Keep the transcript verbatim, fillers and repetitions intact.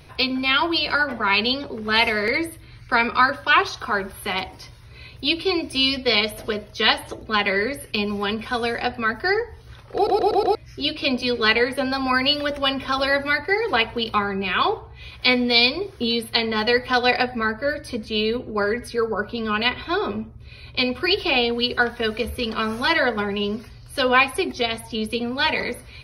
And now we are writing letters from our flashcard set. You can do this with just letters in one color of marker, or you can do letters in the morning with one color of marker like we are now, and then use another color of marker to do words you're working on at home. In pre-K, we are focusing on letter learning, so I suggest using letters.